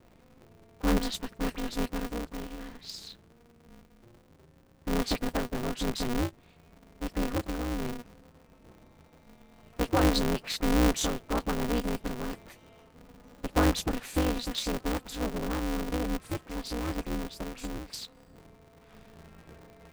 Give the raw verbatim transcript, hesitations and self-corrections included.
Quants espectacles he perdut en les... M'ha aixecat el taló sense mi i he caigut igualment. I quants amics que ni un sol cop a la vida he trobat. I quants perfils de ciutats rodolant m'haurien fet les llàgrimes dels ulls.